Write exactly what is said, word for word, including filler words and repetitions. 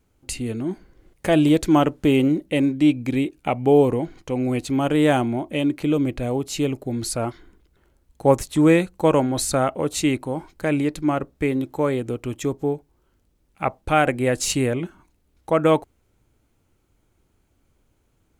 Tieno. Ka liet mar piny en digri aboro to ng'wech mar yamo en kilomita auchiel kuom saa. Koth chwe koromo saa ochiko ka liet mar piny koidho to chopo apar gi achiel kodok